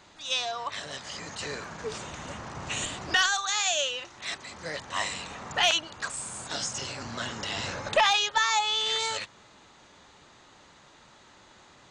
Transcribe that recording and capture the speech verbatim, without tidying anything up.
you. I love you too. No way. Happy birthday. Thanks. I'll see you Monday. Okay, bye.